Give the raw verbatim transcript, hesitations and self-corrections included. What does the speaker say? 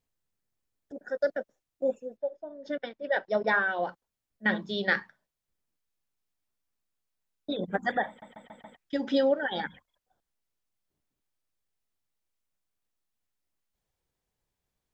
เขาจะแบบฟูฟูฟ่องๆใช่ไหมที่แบบยาวๆอ่ะหนังจีนอ่ะผู้หญิงเขาจะแบบพิ้วๆหน่อยอ่ะ